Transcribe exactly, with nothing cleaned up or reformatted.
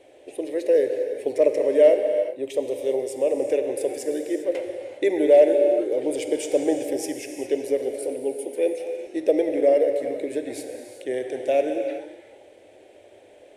O fundo de vista é voltar a trabalhar, e é o que estamos a fazer uma semana, manter a condição física da equipa e melhorar alguns aspectos também defensivos que cometemos erro na função do gol que sofremos e também melhorar aquilo que eu já disse, que é tentar